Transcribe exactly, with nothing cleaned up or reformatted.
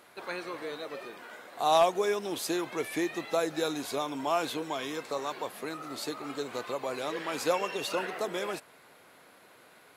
Para resolver, né, Botelho? A água eu não sei, o prefeito está idealizando mais uma E T A lá para frente, não sei como que ele está trabalhando, mas é uma questão que também vai